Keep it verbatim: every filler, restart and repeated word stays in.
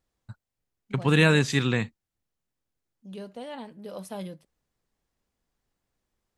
¿Qué podría Bueno, decirle? yo te garantizo, o sea, yo